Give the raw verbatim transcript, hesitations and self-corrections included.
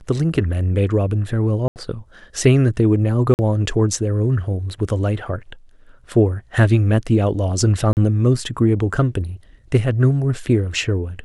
The Lincoln men bade Robin farewell also, saying that they would now go on towards their own homes with a light heart, for, having met the outlaws and found them most agreeable company, they had no more fear of Sherwood.